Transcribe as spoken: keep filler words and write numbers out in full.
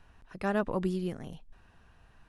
I got up obediently.